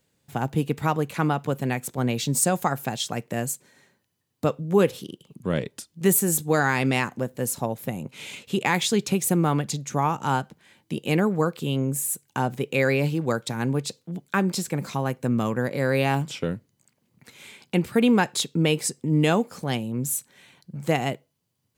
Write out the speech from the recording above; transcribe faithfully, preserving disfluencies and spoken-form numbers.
up, he could probably come up with an explanation so far-fetched like this. But would he? Right. This is where I'm at with this whole thing. He actually takes a moment to draw up the inner workings of the area he worked on, which I'm just going to call like the motor area. Sure. And pretty much makes no claims that